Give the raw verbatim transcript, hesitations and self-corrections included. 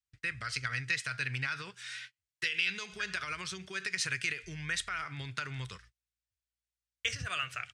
básicamente está terminado, teniendo en cuenta que hablamos de un cohete que se requiere un mes para montar un motor. Ese es el balanzar.